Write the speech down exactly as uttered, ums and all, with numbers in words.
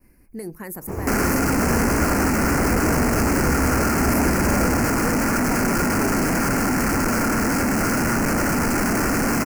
หนึ่งพันสามสิบแปด